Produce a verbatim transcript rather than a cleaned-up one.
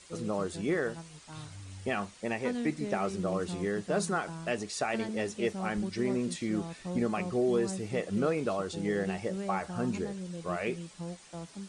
thousand dollars a year, you know, and I hit fifty thousand dollars a year, that's not as exciting as if I'm dreaming to, you know, my goal is to hit a million dollars a year and I hit five hundred, right?